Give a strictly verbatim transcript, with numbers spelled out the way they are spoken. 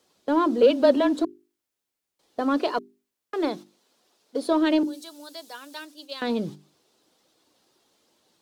तव्हां ब्लेड बदिलण छो तव्हांखे न ॾिसो हाणे मुंहिंजे मुंहं ते दाण दाण थी विया आहिनि।